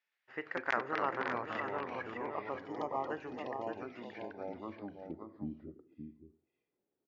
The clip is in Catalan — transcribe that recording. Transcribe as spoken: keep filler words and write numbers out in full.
Fet que causa la renovació a partir de dades observades.